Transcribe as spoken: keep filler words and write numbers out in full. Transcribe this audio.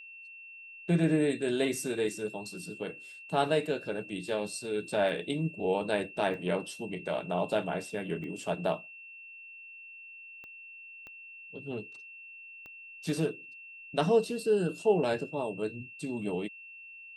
对对对对对，类似类似红十字会，它那个可能比较是在英国那一带比较出名的，然后在马来西亚有流传到。嗯哼，就是，然后就是后来的话，我们就有一